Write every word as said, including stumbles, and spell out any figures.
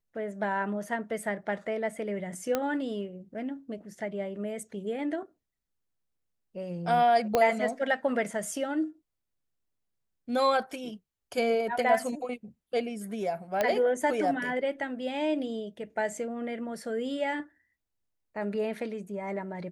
Pues vamos a empezar parte de la celebración y bueno, me gustaría irme despidiendo. Eh, Ay, Gracias bueno, por la conversación. no a ti. Un Que tengas un abrazo. muy feliz día, ¿vale? Saludos a tu Cuídate. madre también y que pase un hermoso día. También feliz Día de la Madre